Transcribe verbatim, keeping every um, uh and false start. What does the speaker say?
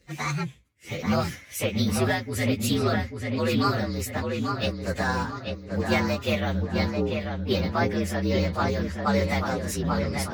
No, se niin syvä kuin se nyt silloin oli mahdollista, että tota, mut jälleen kerran, jälleen kerran, pienen paikallisradio ja paljon, paljon tämän kaltaisia maailmassa.